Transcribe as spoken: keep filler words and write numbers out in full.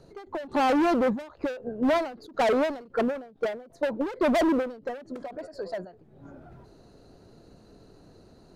C'est contrarié de voir que moi, en tout cas, il y a un internet. Moi, je vais vous donner internet, vous avez ça sur ça.